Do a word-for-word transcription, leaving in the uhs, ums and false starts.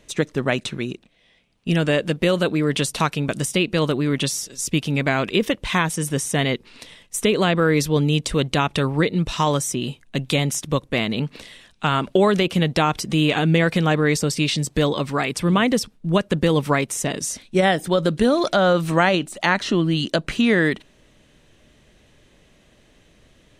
restrict the right to read. You know, the, the bill that we were just talking about, the state bill that we were just speaking about, if it passes the Senate, state libraries will need to adopt a written policy against book banning, um, or they can adopt the American Library Association's Bill of Rights. Remind us what the Bill of Rights says. Yes, well, the Bill of Rights actually appeared